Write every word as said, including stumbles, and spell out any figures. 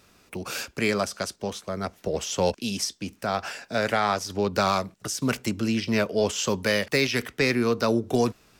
prijelaska s posla na posao, ispita, razvoda, smrti bližnje osobe, težeg perioda u godini